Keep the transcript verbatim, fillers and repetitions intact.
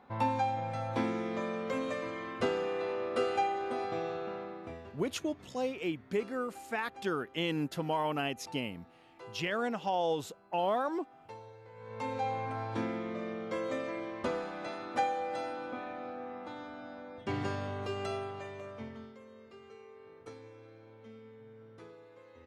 Which will play a bigger factor in tomorrow night's game? Jaren Hall's arm